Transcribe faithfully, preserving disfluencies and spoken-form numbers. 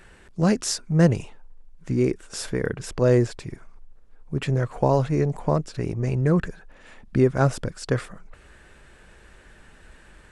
Lights many, the eighth sphere displays to you, which in their quality and quantity may noted be of aspects different.